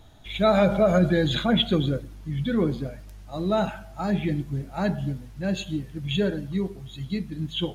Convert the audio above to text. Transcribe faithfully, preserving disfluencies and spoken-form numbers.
Шәаҳәа-фаҳәада иазхашәҵозар, ижәдыруазааит, Аллаҳ ажәҩанқәеи, адгьыли, насгьы рыбжьара иҟоу зегьы дрынцәоуп.